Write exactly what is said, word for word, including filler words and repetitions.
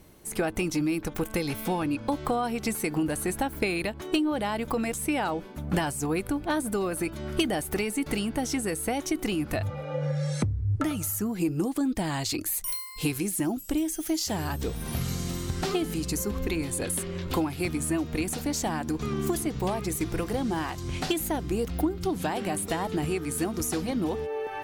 Que o atendimento por telefone ocorre de segunda a sexta-feira, em horário comercial, das oito às doze e das treze e trinta às dezessete e trinta. Daisu Renault Vantagens. Revisão preço fechado. Evite surpresas. Com a revisão preço fechado, você pode se programar e saber quanto vai gastar na revisão do seu Renault